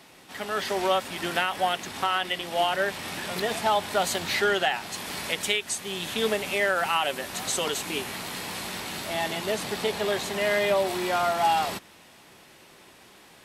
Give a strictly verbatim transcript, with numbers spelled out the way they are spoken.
Commercial roof, you do not want to pond any water, and this helps us ensure that. It takes the human error out of it, so to speak. And in this particular scenario, we are uh,